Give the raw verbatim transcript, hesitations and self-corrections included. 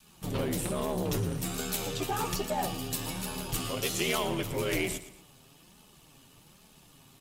Place on earth. What you got today? But it's the only place.